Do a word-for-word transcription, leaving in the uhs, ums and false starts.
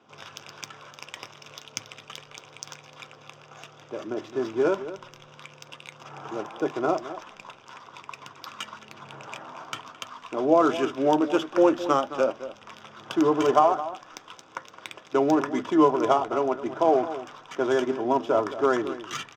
Get mixed in good. Let it thicken up. Now water's just warm. At this point it's not uh, too overly hot. Don't want it to be too overly hot, but I don't want it to be cold because I got to get the lumps out of this gravy.